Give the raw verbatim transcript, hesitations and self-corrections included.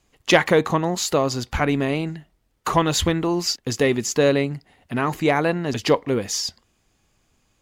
Jack O'Connell stars as Paddy Mayne, Connor Swindells as David Sterling, and Alfie Allen as Jock Lewis.